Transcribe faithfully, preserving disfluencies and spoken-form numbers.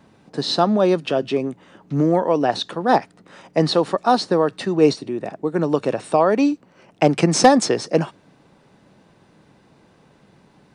to some way of judging more or less correct. And so for us, there are two ways to do that. We're going to look at authority and consensus, and